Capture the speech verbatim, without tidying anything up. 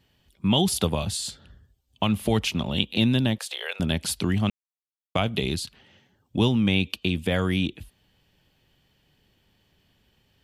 most of us, unfortunately, in the next year, in the next three hundred five days, will make a very